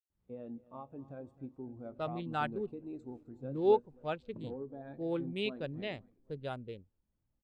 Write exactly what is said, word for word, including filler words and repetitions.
तमिलनाडु लोग फर्श गी कोलमें कन्नै सजांदे न।